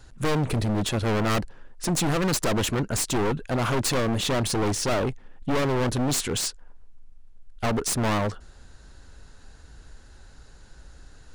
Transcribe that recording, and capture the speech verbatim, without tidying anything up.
Then, continued Chateau Renaud, since you have an establishment, a steward, and a hotel in the Champs-Élysées, you only want a mistress. Albert smiled.